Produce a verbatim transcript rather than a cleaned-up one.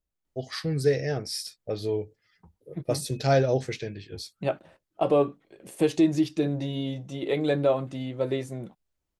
auch schon sehr ernst. Also, was mhm. zum Teil auch verständlich ist. Ja, aber verstehen sich denn die, die Engländer und die Walesen